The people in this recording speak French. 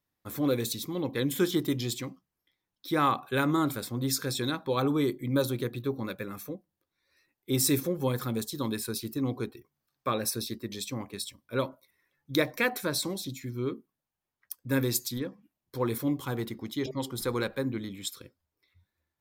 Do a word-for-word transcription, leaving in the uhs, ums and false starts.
un fonds d'investissement, donc à une société de gestion qui a la main de façon discrétionnaire pour allouer une masse de capitaux qu'on appelle un fonds, et ces fonds vont être investis dans des sociétés non cotées par la société de gestion en question. Alors, il y a quatre façons, si tu veux, d'investir pour les fonds de private equity, et je pense que ça vaut la peine de l'illustrer.